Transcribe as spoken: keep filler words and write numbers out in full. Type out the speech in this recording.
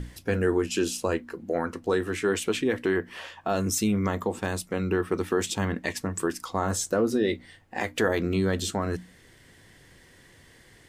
Fassbender was just like born to play for sure, especially after uh, seeing Michael Fassbender for the first time in X-Men First Class. That was a actor I knew I just wanted